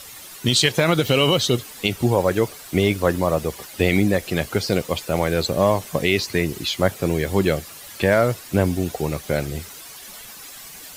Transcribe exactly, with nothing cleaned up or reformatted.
Nincs értelme, de felolvasod? Én puha vagyok, még vagy maradok. De én mindenkinek köszönök, aztán majd ez a alfa észlény is megtanulja, hogyan kell nem bunkónak lenni.